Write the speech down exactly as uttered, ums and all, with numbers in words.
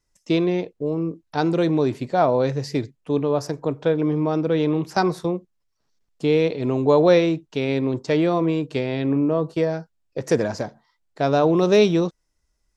tiene un Android modificado, es decir, tú no vas a encontrar el mismo Android en un Samsung que en un Huawei, que en un Xiaomi, que en un Nokia, etcétera. O sea, cada uno de ellos